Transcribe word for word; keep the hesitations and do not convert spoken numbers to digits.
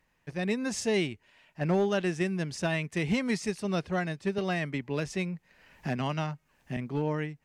and in the sea, and all that is in them, saying, To him who sits on the throne and to the Lamb be blessing and honour and glory